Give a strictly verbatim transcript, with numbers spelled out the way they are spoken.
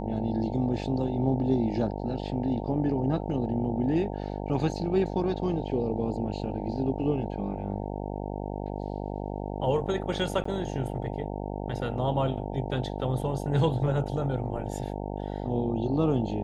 Yani ligin başında Immobile'yi yücelttiler. Şimdi ilk on bir oynatmıyorlar Immobile'yi. Rafa Silva'yı forvet oynatıyorlar bazı maçlarda. Gizli dokuz oynatıyorlar yani. Avrupa'daki başarısı hakkında ne düşünüyorsun peki? Mesela namağlup ligden çıktı ama sonrasında ne oldu ben hatırlamıyorum maalesef. O yıllar önce